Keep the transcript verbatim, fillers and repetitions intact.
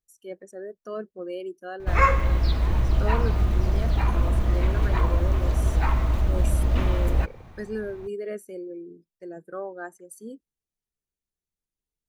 Es que a pesar de todo el poder y toda la pues, todo lo que tiene, pues, también la mayoría de los, este, pues, los líderes del de las drogas y así,